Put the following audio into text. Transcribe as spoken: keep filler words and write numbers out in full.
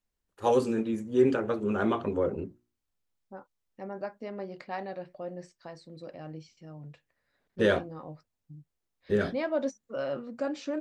Tausenden, die jeden Tag was mit einem machen wollten. Ja. Ja, man sagt ja immer, je kleiner der Freundeskreis, umso ehrlicher und ja. Dinge auch. Ja. Nee, aber das ist äh, ganz schön.